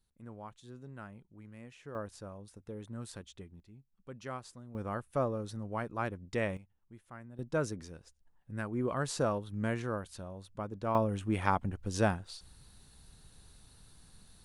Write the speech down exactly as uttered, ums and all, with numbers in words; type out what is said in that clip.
In the watches of the night, we may assure ourselves that there is no such dignity, but jostling with our fellows in the white light of day, we find that it does exist, and that we ourselves measure ourselves by the dollars we happen to possess.